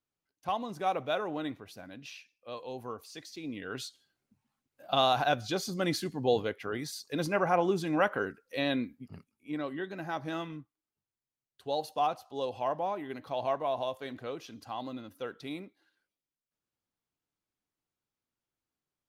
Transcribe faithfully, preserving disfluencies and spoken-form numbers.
Tomlin's got a better winning percentage uh, over sixteen years, uh, has just as many Super Bowl victories, and has never had a losing record. And, you know, you're going to have him twelve spots below Harbaugh. You're going to call Harbaugh a Hall of Fame coach and Tomlin in the thirteen.